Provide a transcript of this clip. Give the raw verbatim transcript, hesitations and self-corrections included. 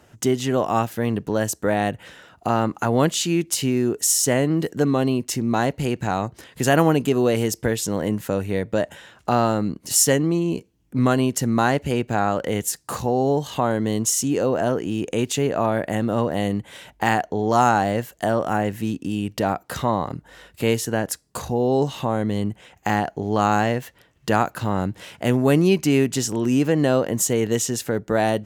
digital offering to bless Brad. Um, I want you to send the money to my PayPal, because I don't want to give away his personal info here, but um, send me money to my PayPal. It's Cole Harmon, C O L E H A R M O N, at live, L I V E, dot com. Okay, so that's Cole Harmon at live dot com. And when you do, just leave a note and say this is for Brad